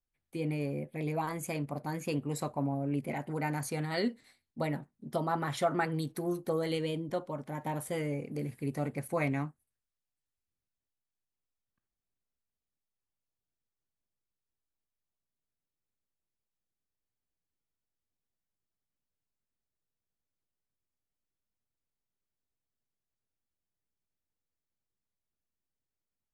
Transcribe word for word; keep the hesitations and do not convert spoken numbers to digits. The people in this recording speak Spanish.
tiene relevancia, importancia, incluso como literatura nacional, bueno, toma mayor magnitud todo el evento por tratarse de- del escritor que fue, ¿no?